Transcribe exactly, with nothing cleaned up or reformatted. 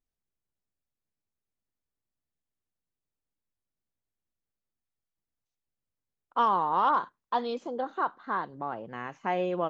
อ๋ออันนี้ฉันก็ขับผ่านบ่อยนะใช่วอ